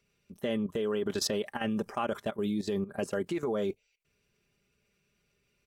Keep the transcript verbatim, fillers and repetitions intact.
then they were able to say, and the product that we're using as our giveaway